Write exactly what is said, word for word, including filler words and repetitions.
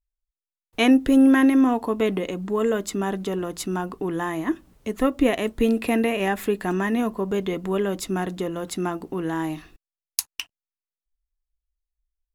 En piny mane ma ok obedo e bwo loch mar joloch mag Ulaya? Ethiopia e piny kende e Afrika mane ok obedo e bwo loch mar joloch mag Ulaya.